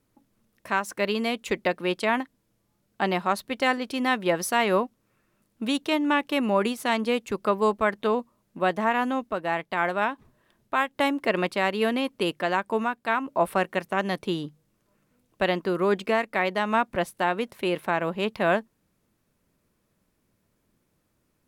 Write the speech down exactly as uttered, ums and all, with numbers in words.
ખાસ કરીને છૂટક વેચાણ અને હોસ્પિટાલિટીના વ્યવસાયો વીકેન્ડમાં કે મોડી સાંજે ચૂકવવો પડતો વધારાનો પગાર ટાળવા પાર્ટ ટાઈમ કર્મચારીઓને તે કલાકોમાં કામ ઓફર કરતા નથી. પરંતુ રોજગાર કાયદામાં પ્રસ્તાવિત ફેરફારો હેઠળ